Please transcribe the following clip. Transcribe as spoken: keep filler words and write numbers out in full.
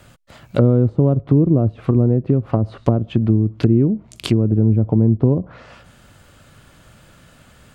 Uh, eu sou o Arthur, lá de Furlaneta, e eu faço parte do trio, que o Adriano já comentou.